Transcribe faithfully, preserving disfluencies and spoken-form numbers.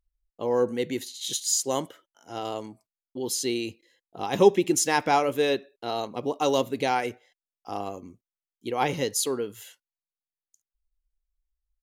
or maybe if it's just a slump. Um, we'll see. Uh, I hope he can snap out of it. Um, I, I love the guy. Um, you know, I had sort of